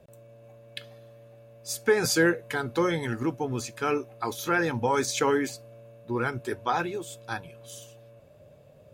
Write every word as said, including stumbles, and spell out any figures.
Spencer cantó en el grupo musical Australian Boys' Choice durante varios años.